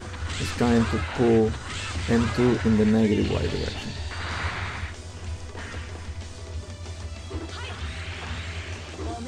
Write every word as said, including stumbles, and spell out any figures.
It's going to pull M two in the negative y direction.